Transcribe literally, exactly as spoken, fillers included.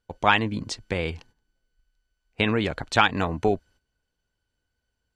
og brændevin tilbage. Henry og kaptajnen ovenpå